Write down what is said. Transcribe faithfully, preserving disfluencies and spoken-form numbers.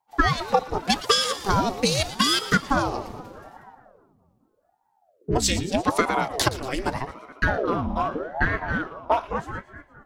もし、今から、彼女は今だ。